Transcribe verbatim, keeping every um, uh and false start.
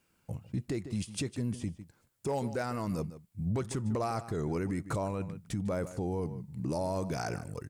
You take these chickens, you throw them down on the butcher block or whatever you call it, two by four log, I don't know what